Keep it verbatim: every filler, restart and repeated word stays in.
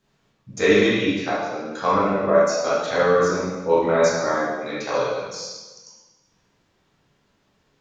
David E. Kaplan commonly writes about terrorism, organized crime, and intelligence.